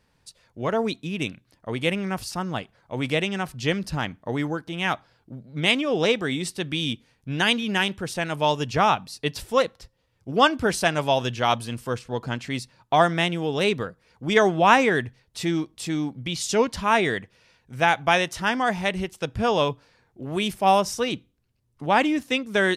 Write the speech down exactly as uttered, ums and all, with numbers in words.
What are we eating? Are we getting enough sunlight? Are we getting enough gym time? Are we working out? Manual labor used to be ninety-nine percent of all the jobs. It's flipped. one percent of all the jobs in first world countries are manual labor. We are wired to, to be so tired that by the time our head hits the pillow, we fall asleep. Why do you think there